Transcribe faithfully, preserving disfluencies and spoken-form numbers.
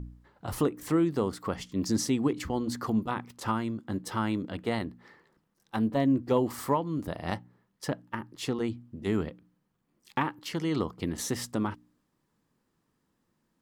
I flick through those questions and see which ones come back time and time again, and then go from there to actually do it. Actually look in a systematic